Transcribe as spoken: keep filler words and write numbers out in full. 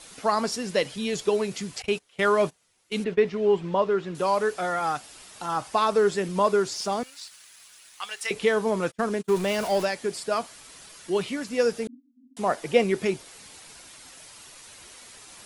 promises that he is going to take care of individuals, mothers and daughters, or uh, uh, fathers and mothers' sons. I'm going to take care of them. I'm going to turn them into a man, all that good stuff. Well, here's the other thing. Smart. Again, you're paid